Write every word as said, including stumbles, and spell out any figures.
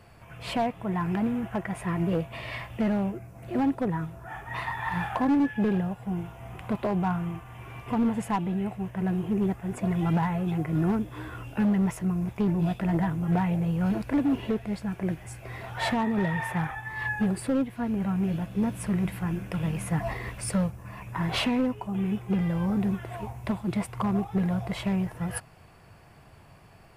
Share ko lang, ganun yung pagkasabi. Pero, iwan ko lang. Uh, comment below kung totoo bang, kung ano masasabi niyo kung talagang hindi napansin ng babae na ganun. Or may masamang motibo ba talaga ang babae na yon, o talagang haters lang talaga siya ni Liza. Yung solid fan ni Ronnie but not solid fan to Liza. So, uh, share your comment below. Don't to just comment below to share your thoughts.